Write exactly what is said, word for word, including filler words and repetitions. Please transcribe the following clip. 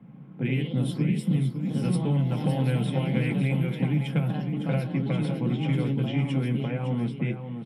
Prijetno s koristnim, zastonj napolnijo svojega jeklenega količka, hkrati pa sporočijo tržiču in pa javnosti,